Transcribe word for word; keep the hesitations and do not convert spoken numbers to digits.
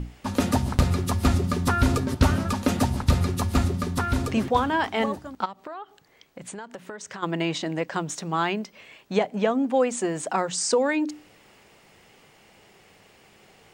Tijuana and Welcome. Opera? It's not the first combination that comes to mind, yet young voices are soaring